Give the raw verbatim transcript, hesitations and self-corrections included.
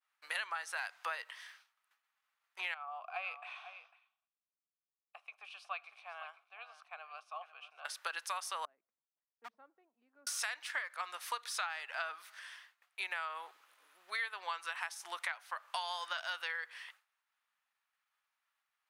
minimize that, but you know, I I, I think there's just like a kind of there's this kind of a selfishness, but it's also like there's something egocentric on the flip side of, you know, we're the ones that has to look out for all the other